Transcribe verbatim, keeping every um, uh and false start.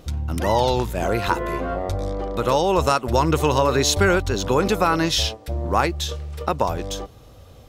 and all very happy. But all of that wonderful holiday spirit is going to vanish right about